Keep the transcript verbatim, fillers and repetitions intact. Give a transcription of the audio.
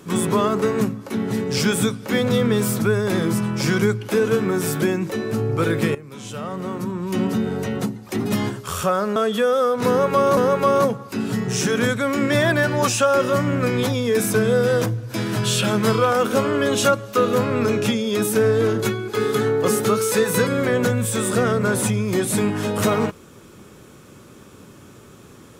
Бұзбадың жүзікпен емес біз, жүректерімізбен біргеміз жаным. Ханайым ау, жүрегім менен ошағымның иесі, шаңырағым мен шаттығымның киесі, ыстық сезім мен үнсіз ғана сүйесің.